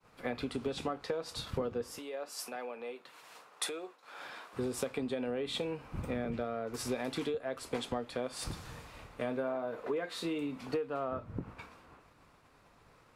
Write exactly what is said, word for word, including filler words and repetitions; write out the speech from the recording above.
Antutu benchmark test for the C S nine one eight two. This is second generation, and uh, this is the Antutu X benchmark test. And uh, we actually did uh,